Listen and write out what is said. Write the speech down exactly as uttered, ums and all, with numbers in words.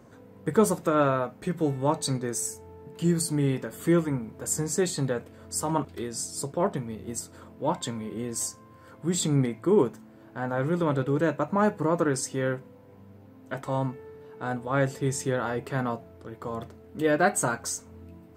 Because of the people watching this gives me the feeling, the sensation that someone is supporting me, is watching me, is wishing me good, and I really want to do that. But my brother is here at home, and while he's here I cannot record. Yeah, that sucks.